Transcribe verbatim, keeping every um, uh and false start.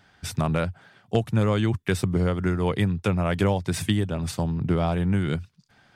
lyssnande. Och när du har gjort det så behöver du då inte den här gratisfeeden som du är i nu.